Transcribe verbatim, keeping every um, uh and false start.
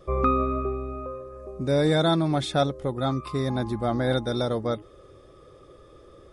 د یارانو مشال پروګرام کې نجیب عامر د لروبر